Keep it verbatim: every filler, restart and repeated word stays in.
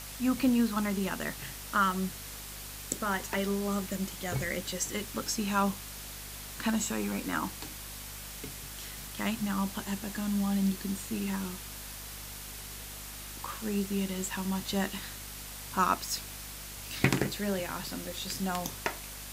you can use one or the other. Um, but I love them together. It just, it looks, see how, kind of show you right now. Okay, now I'll put Epic on one and you can see how crazy it is, how much it pops. It's really awesome. There's just no